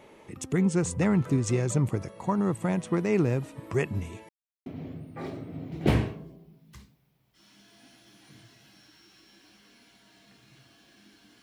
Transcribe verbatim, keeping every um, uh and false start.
It brings us their enthusiasm for the corner of France where they live, Brittany.